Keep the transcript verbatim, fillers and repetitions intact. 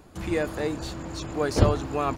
P F H, it's your boy Soulja Boy.